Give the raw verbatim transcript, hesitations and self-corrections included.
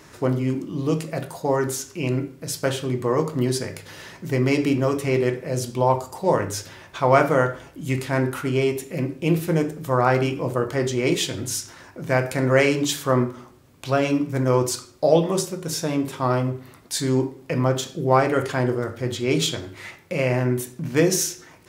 When you look at chords in especially Baroque music, they may be notated as block chords. However, you can create an infinite variety of arpeggiations that can range from playing the notes almost at the same time to a much wider kind of arpeggiation. And this